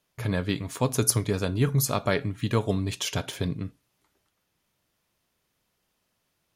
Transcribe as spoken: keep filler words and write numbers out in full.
kann er wegen Fortsetzung der Sanierungsarbeiten wiederum nicht stattfinden.